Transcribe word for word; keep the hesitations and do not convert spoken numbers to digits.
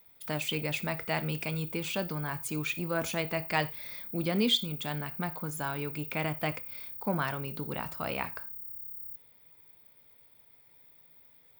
mesterséges megtermékenyítésre donációs ivarsejtekkel, ugyanis nincsenek meg hozzá a jogi keretek. Komáromi Dórát hallják.